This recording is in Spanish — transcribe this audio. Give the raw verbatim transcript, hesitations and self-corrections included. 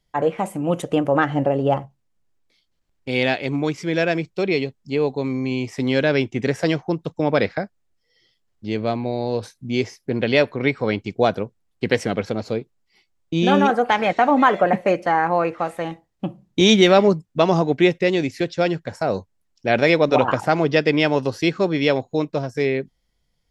pareja hace mucho tiempo más en realidad. Era, es muy similar a mi historia. Yo llevo con mi señora veintitrés años juntos como pareja. Llevamos diez, en realidad corrijo, veinticuatro. Qué pésima persona soy. No, no, Y, yo también. Estamos mal con las fechas hoy, José. y llevamos, vamos a cumplir este año dieciocho años casados. La verdad que cuando nos Wow. casamos ya teníamos dos hijos, vivíamos juntos hace